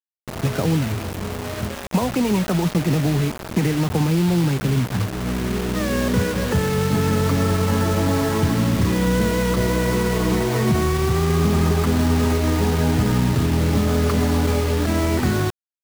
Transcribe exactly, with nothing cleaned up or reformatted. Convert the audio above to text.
Nagkaunan. Mao kini ning tabuos ng kinabuhi, nga dili na ko mahimong may kalimtan.